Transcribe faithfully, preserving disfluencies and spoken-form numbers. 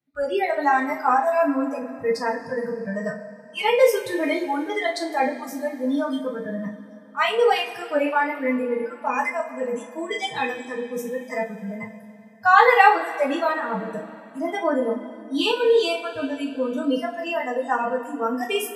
பெரிய அளவிலான காலரா நோய் தடுப்பு பிரச்சாரம் தொடங்கப்பட்டுள்ளது. இரண்டு சுற்றுகளில் ஒன்பது லட்சம் தடுப்பூசிகள் விநியோகிக்கப்பட்டுள்ளன. ஐந்து வயதுக்கு குறைவான குழந்தைகளுக்கு பாதுகாப்பு கருதி கூடுதல் அளவு தடுப்பூசிகள் தரப்பட்டுள்ளன. காலரா ஒரு தெளிவான ஆபத்து. இருந்த போதிலும் ஏமனில் ஏற்பட்டுள்ளதை போன்று மிகப்பெரிய அளவில் ஆபத்தை வங்கதேச